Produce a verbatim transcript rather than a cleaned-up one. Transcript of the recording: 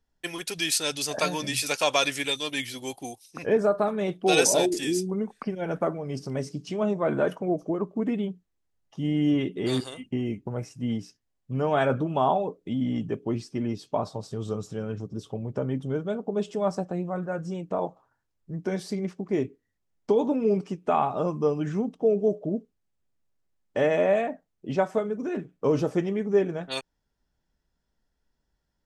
Tem muito disso, né? Dos É, antagonistas acabarem virando amigos do Goku. exatamente, pô, ó, Interessante o isso. o único que não era antagonista, mas que tinha uma rivalidade com o Goku era o Kuririn, que Aham. ele, como é que se diz, não era do mal, e depois que eles passam assim os anos treinando juntos, eles ficam muito amigos mesmo, mas no começo tinha uma certa rivalidadezinha e tal. Então isso significa o quê? Todo mundo que tá andando junto com o Goku é já foi amigo dele, ou já foi inimigo dele, né?